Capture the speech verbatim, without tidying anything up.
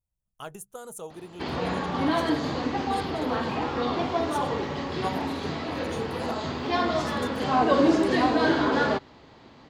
അടിസ്ഥാന സൗകര്യങ്ങൾ